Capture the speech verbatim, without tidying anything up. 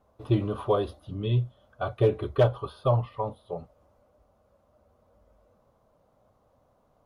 était une fois estimé à quelque quatre cents chansons.